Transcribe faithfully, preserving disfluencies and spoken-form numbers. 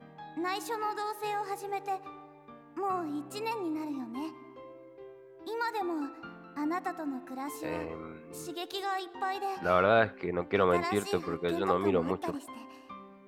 内緒の同棲を始めてもういちねんになるよね。今でもあなたとの暮らしは刺激がいっぱいで。La verdad es que no quiero mentirte porque yo no miro mucho